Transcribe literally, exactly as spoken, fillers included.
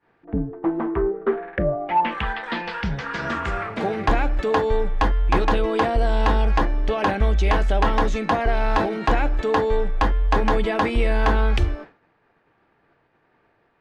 Contacto, yo te voy a dar toda la noche hasta abajo sin parar. Contacto, como ya había.